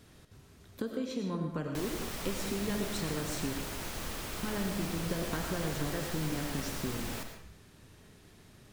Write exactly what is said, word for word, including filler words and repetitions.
Tot eixe món perdut és fill de l'observació, ma lentitud del pas de les hores d'un llarg estiu.